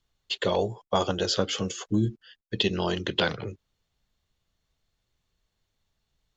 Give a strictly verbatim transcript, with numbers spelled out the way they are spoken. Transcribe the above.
Die Gau waren deshalb schon früh mit den neuen Gedanken.